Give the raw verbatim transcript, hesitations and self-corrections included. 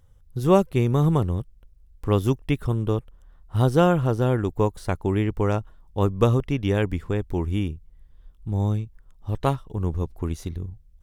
যোৱা কেইমাহমানত প্ৰযুক্তি খণ্ডত হাজাৰ হাজাৰ লোকক চাকৰিৰ পৰা অব্যাহতি দিয়াৰ বিষয়ে পঢ়ি মই হতাশ অনুভৱ কৰিছিলোঁ।